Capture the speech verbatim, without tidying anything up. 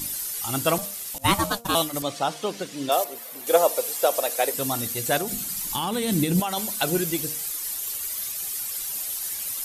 అనంతరం దీపోత్సవాల నడుమ శాస్త్రోక్తంగా విగ్రహ ప్రతిష్టాపన కార్యక్రమాన్ని చేశారు. ఆలయ నిర్మాణం అభివృద్ధికి